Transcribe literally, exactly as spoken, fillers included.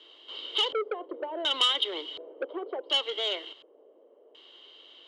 Have yourself to butter or margarine. The ketchup's over there.